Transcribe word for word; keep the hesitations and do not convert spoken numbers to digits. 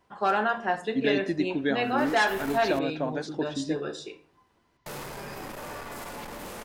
کارانم تصمیم گرفتیم نگاه دقیق‌تری به این موضوع داشته باشیم.